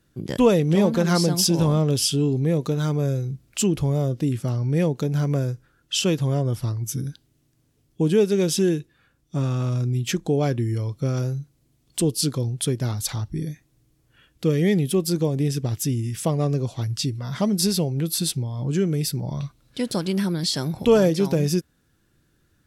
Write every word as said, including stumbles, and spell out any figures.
对，没有跟他们吃同样的食物，没有跟他们住同样的地方，没有跟他们睡同样的房子。我觉得这个是呃，你去国外旅游跟做志工最大的差别。对，因为你做志工一定是把自己放到那个环境嘛，他们吃什么我们就吃什么啊，我觉得没什么啊，就走进他们的生活。对，就等于是